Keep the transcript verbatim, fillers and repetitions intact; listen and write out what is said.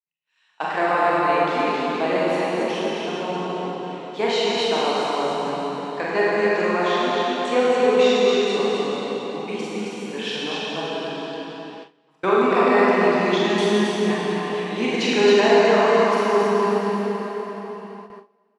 Окровавленные кельи творят средоточную болоту. Ящик читала сказано: когда ты ложишь, тело делающее житём, убийство совершено в воде. В доме какая-то недвижная судья. Лидочка ждает.